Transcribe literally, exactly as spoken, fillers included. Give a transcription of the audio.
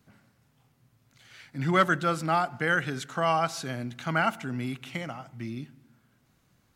And whoever does not bear his cross and come after me cannot be